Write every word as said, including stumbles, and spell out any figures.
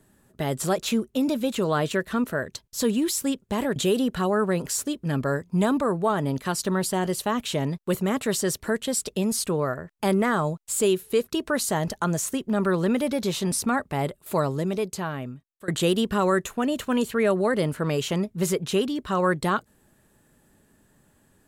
Beds let you individualize your comfort, so you sleep better. J D Power ranks Sleep Number number one in customer satisfaction with mattresses purchased in-store. And now, save fifty percent on the Sleep Number Limited Edition Smart Bed for a limited time. For J D Power twenty twenty-three award information, visit j d power dot com.